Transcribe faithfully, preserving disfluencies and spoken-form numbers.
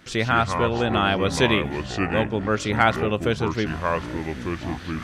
Mercy Hospital in Iowa City. Local Mercy Hospital officials report